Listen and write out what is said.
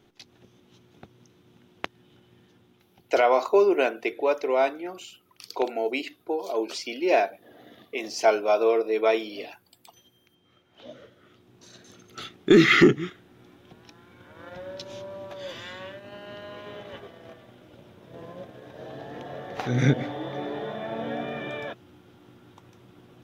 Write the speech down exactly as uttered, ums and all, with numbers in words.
Trabajó durante cuatro años como obispo auxiliar en Salvador de Bahía.